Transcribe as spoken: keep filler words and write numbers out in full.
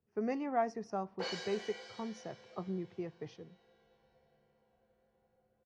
Familiarize yourself with the basic concept of nuclear fission.